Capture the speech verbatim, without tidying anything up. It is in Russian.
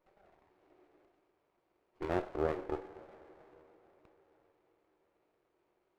на свадьбу.